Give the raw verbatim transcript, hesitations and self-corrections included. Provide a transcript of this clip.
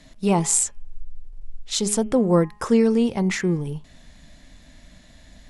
Yes. She said the word clearly and truly.